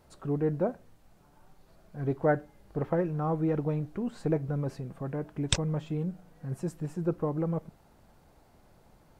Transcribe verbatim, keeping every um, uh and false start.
extruded the required profile. Now we are going to select the machine. For that, click on machine, and since this is the problem of